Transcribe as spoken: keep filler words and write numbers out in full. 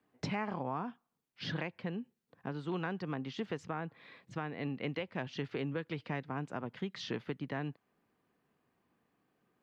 Terror, Schrecken. Also so nannte man die Schiffe. Es waren, es waren Entdeckerschiffe, in Wirklichkeit waren es aber Kriegsschiffe, die dann